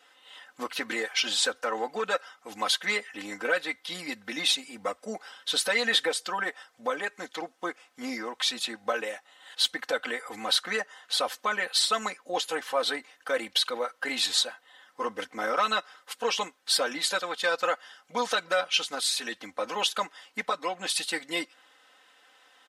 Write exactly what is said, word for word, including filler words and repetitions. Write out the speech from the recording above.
В октябре тысяча девятьсот шестьдесят второго года в Москве, Ленинграде, Киеве, Тбилиси и Баку состоялись гастроли балетной труппы Нью-Йорк-Сити Бале. Спектакли в Москве совпали с самой острой фазой Карибского кризиса. Роберт Майорано, в прошлом солист этого театра, был тогда шестнадцатилетним подростком, и подробности тех дней